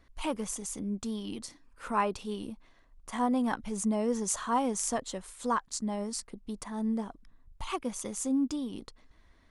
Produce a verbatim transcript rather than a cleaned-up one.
"Pegasus indeed," cried he, turning up his nose as high as such a flat nose could be turned up. "Pegasus indeed!